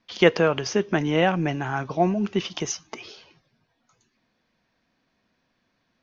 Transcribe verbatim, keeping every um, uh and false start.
L'applicateur de cette manière mène à un grand manque d'efficacité.